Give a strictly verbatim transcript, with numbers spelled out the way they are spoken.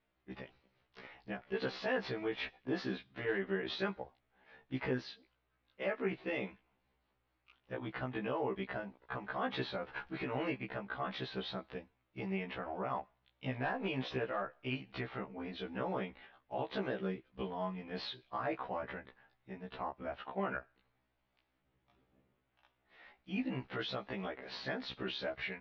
retain. Now, there's a sense in which this is very, very simple, because everything that we come to know or become, become conscious of, we can only become conscious of something in the internal realm. And that means that our eight different ways of knowing ultimately belong in this I quadrant in the top left corner. Even for something like a sense perception,